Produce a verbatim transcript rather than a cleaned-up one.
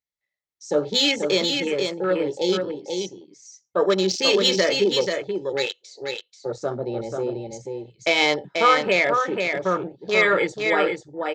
So he's so in he's his in early eighties. But when you see it, he's a he he's a he great, great for somebody in his eighties. And and her hair, her hair, her hair is white, is white.